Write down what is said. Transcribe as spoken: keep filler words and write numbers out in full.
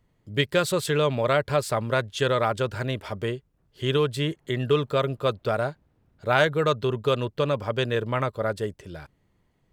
ବିକାଶଶୀଳ ମରାଠା ସାମ୍ରାଜ୍ୟର ରାଜଧାନୀ ଭାବେ ହିରୋଜି ଇଣ୍ଡୁଲକରଙ୍କ ଦ୍ୱାରା ରାୟଗଡ଼ ଦୁର୍ଗ ନୂତନ ଭାବେ ନିର୍ମାଣ କରାଯାଇଥିଲା ।